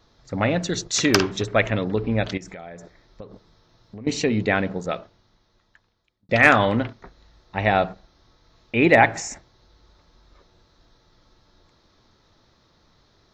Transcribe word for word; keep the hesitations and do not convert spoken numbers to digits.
So my answer is two, just by kind of looking at these guys. But let me show you down equals up. Down, I have eight x